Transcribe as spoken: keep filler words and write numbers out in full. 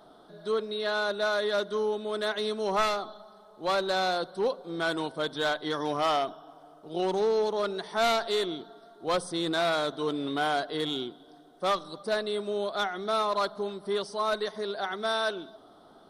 الدنيا لا يدوم نعيمها ولا تؤمن فجائعها، غرور حائل وسناد مائل، فاغتنموا أعماركم في صالح الأعمال